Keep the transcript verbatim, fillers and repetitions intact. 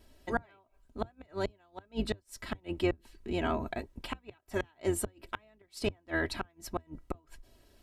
right. Now, let me, you know, let me just kind of give, you know, a caveat to that is like, I understand there are times when both